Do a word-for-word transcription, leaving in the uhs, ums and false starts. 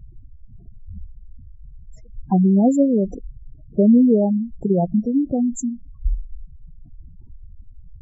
А меня зовут Тони Йон. Приятно познакомиться.